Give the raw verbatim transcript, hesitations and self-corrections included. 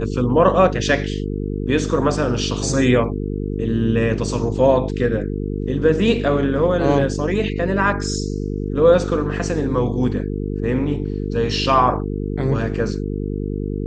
في المرأة كشكل، بيذكر مثلا الشخصية، التصرفات كده. البذيء او اللي هو اه. الصريح كان العكس، اللي هو يذكر المحاسن الموجودة، فاهمني، زي الشعر اه. وهكذا.